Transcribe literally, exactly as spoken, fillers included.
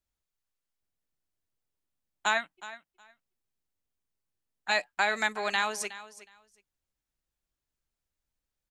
I I I remember when I was a